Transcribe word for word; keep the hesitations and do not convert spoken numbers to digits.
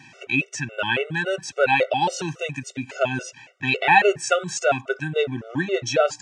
eight to nine minutes, but I also think it's because they added some stuff, but then they would readjust